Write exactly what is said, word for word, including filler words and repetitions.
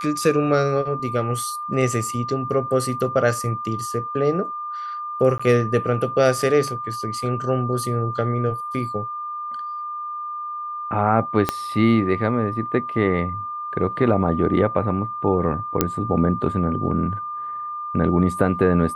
que el ser humano, digamos, necesite un propósito para sentirse pleno, porque de pronto puede hacer eso, que estoy sin rumbo, sin un camino fijo. Ah, pues sí, déjame decirte que creo que la mayoría pasamos por, por esos momentos en algún, en algún instante de nuestra